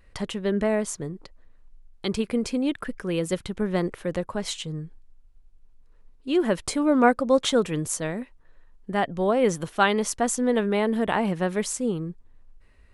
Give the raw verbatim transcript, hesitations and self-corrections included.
touch of embarrassment, and he continued quickly as if to prevent further question. "You have two remarkable children, sir. That boy is the finest specimen of manhood I have ever seen.